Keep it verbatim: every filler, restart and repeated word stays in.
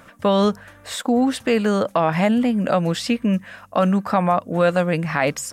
både skuespillet og handlingen og musikken, og nu kommer Wuthering Heights